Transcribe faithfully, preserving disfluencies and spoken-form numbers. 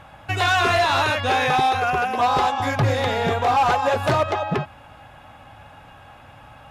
गाया गया मांगने वाले सब